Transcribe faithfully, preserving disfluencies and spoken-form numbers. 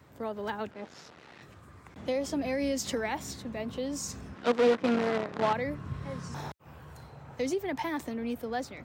for all the loudness. There are some areas to rest, benches overlooking the water. There's even a path underneath the Lesnar.